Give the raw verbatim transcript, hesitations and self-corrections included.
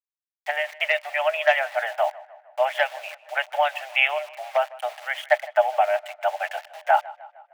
젤렌스키 대통령은 이날 연설에서 러시아군이 오랫동안 준비해온 돈바스 전투를 시작했다고 말할 수 있다고 밝혔습니다.